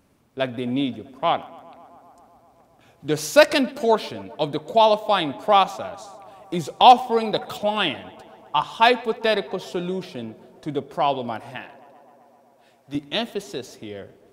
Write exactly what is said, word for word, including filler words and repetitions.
like they need your product. The second portion of the qualifying process is offering the client a hypothetical solution to the problem at hand. The emphasis here